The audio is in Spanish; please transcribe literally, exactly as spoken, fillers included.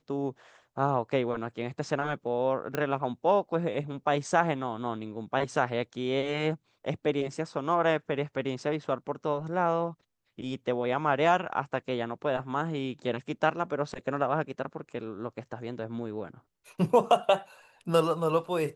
tú, ah, ok, bueno, aquí en esta escena me puedo relajar un poco, es, es un paisaje, no, no, ningún paisaje, aquí es experiencia sonora, exper- experiencia visual por todos lados. Y te voy a marear hasta que ya no puedas más y quieres quitarla, pero sé que no la vas a quitar porque lo que estás viendo es muy bueno. No lo, no lo pudiste